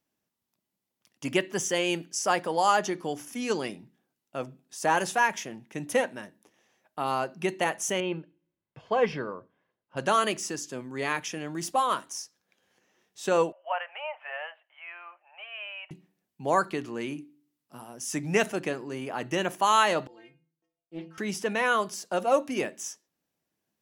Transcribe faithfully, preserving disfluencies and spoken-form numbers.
to get the same psychological feeling of satisfaction, contentment, uh, get that same pleasure, hedonic system, reaction and response. So what it means is you need markedly, uh, significantly, identifiably increased amounts of opiates